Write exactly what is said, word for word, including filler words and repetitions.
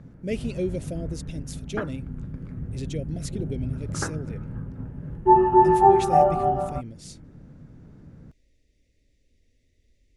Making over father's pence for Johnny is a job muscular women have excelled in, and for which they have become famous.